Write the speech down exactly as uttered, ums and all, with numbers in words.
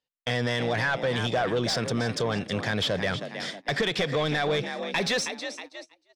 And then what happened, he got really sentimental and, and kind of shut down. I could have kept going that way. I just, I just, I just,